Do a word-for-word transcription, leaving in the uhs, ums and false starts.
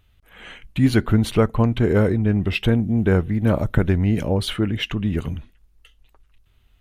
Diese Künstler konnte er in den Beständen der Wiener Akademie ausführlich studieren.